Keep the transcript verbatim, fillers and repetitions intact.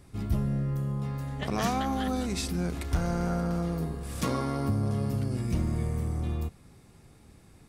I'll always look out for you.